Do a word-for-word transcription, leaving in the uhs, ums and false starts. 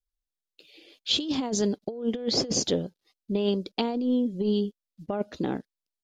She has an older sister named Annie V. Berkner.